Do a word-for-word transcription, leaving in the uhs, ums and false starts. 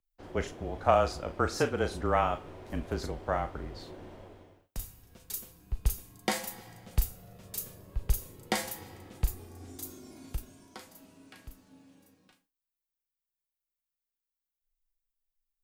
which will cause a precipitous drop in physical properties.